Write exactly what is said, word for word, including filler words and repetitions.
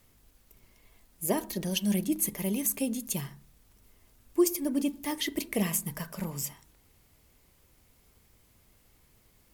Завтра должно родиться королевское дитя. Пусть оно будет так же прекрасно, как Роза.